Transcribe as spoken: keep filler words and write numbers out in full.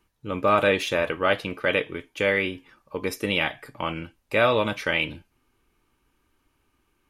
Lombardo shared a writing credit with Jerry Augustiniak on "Girl on a Train".